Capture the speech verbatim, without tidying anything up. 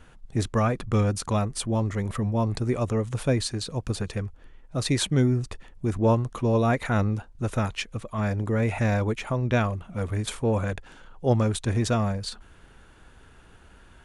his bright bird's glance wandering from one to the other of the faces opposite him, as he smoothed with one claw-like hand the thatch of iron-grey hair which hung down over his forehead almost to his eyes.